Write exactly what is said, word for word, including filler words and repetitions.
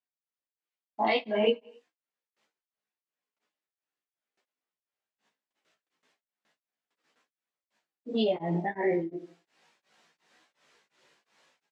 Baik baik. Iya, benar.